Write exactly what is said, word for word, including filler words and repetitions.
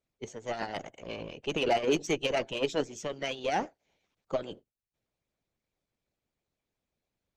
Es, o sea, eh, que la de DeepSeek era que ellos hicieron una I A con